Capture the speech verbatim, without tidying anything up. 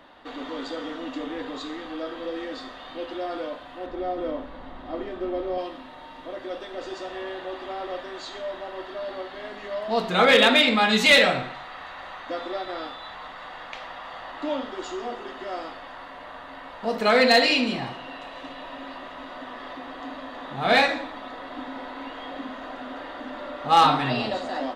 Esto puede ser de mucho riesgo. Se viene la número diez. Motralo, Motralo. Abriendo el balón. Para que la tenga César. Motralo, atención. Va Motralo al medio. Otra vez la misma, no hicieron. Tatlana. Gol de Sudáfrica. Otra vez la línea. A ver. Ah, menos.